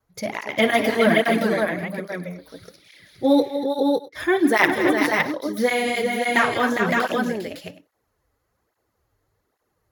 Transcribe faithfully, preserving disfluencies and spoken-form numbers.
to add. And I could learn, I could learn, I could learn very quickly. Well, well, turns out, turns out that, that wasn't that wasn't the case.